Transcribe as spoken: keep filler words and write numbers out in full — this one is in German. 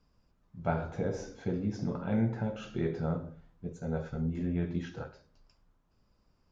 Barthes verließ nur einen Tag später mit seiner Familie die Stadt.